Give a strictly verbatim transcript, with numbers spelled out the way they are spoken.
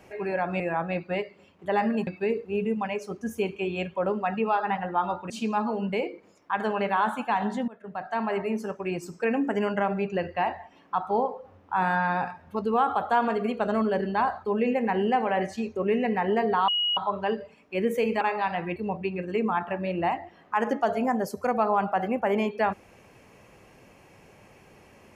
கூடிய ஒரு அமை அமைப்பு இதெல்லாமே நினைப்பு வீடு மனை சொத்து சேர்க்கை ஏற்படும். வண்டி வாகனங்கள் வாங்கக்கூடிய விஷயமாக உண்டு. அடுத்தவங்களுடைய ராசிக்கு அஞ்சு மற்றும் பத்தாம் அதிபதினு சொல்லக்கூடிய சுக்கிரனும் பதினொன்றாம் வீட்டில் இருக்கார். அப்போது பொதுவாக பத்தாம் அதிபதி பதினொன்றில் இருந்தால் தொழிலில் நல்ல வளர்ச்சி, தொழிலில் நல்ல லாபங்கள், எது செய்தாராங்கான வெட்டும் அப்படிங்கிறதுலேயும் மாற்றமே இல்லை. அடுத்து பார்த்திங்கன்னா அந்த சுக்கிர பகவான் பார்த்திங்கன்னா பதினெட்டாம்